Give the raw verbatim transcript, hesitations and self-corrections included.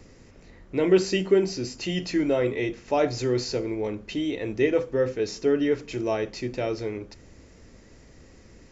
Number sequence is T two nine eight five zero seven one P and date of birth is thirtieth of July two thousand.